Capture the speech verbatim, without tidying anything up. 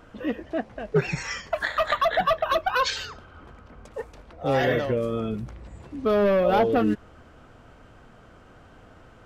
Oh my god. Bro, that's a